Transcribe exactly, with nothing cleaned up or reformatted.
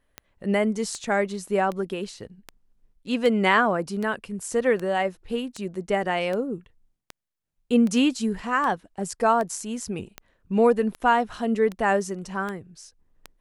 and then discharges the obligation. Even now I do not consider that I have paid you the debt I owed. Indeed you have, as God sees me, more than five hundred thousand times.